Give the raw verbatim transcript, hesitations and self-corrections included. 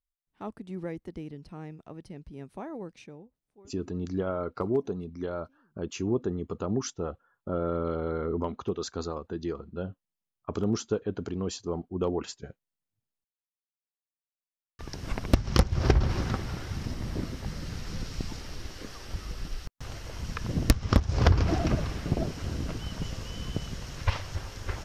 How could you write the date and time of a ten p m fireworks show? Это не для кого-то, не для чего-то, не потому что э, вам кто-то сказал это делать, да? А потому что это приносит вам удовольствие.